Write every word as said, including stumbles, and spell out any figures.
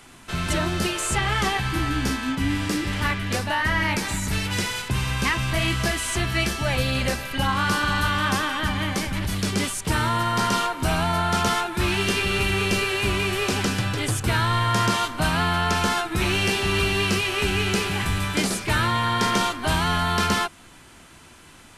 Don't be sad, pack your bags. Cathay Pacific way to fly. Discovery, Discovery, Discover.